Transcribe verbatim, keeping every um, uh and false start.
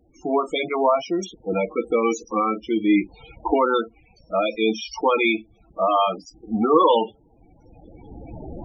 four fender washers, and I put those onto the quarter uh, inch twenty uh, knurled